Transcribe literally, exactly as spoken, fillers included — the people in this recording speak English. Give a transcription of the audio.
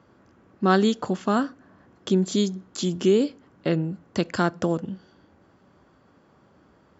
Maili Kofta Kimchi Jjigae and Tekkadon